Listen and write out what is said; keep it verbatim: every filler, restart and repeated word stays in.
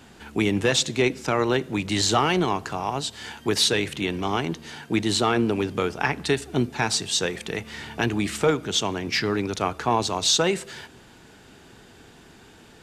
We investigate thoroughly. We design our cars with safety in mind. We design them with both active and passive safety, and we focus on ensuring that our cars are safe